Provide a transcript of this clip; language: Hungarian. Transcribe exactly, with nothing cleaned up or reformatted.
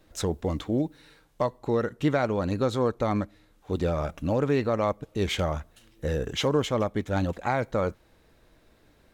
co pont hu, akkor kiválóan igazoltam, hogy a Norvég Alap és a Soros Alapítványok által